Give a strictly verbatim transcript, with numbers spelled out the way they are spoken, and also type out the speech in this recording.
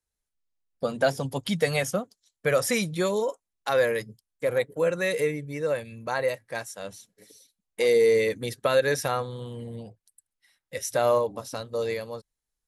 contrasta un poquito en eso, pero sí, yo, a ver, que recuerde, he vivido en varias casas. Eh, mis padres han estado pasando, digamos,